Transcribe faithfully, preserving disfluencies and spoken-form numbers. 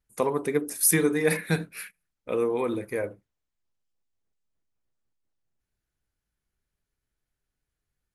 طالما انت جبت في السيره دي انا بقول لك يعني.